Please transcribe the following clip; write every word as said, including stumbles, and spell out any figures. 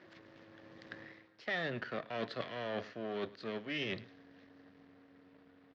Tank out of the wind.